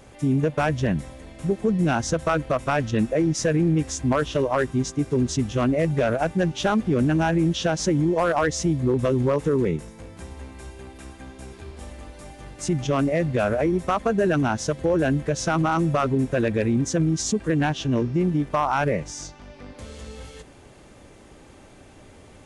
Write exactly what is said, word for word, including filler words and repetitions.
in the pageant. Bukod nga sa pagpa-pageant ay isa ring mixed martial artist itong si John Edgar at nag-champion na nga rin siya sa U R R C Global Welterweight. Si John Edgar ay ipapadala nga sa Poland kasama ang bagong talaga rin sa Miss Supranational Dindy Paares.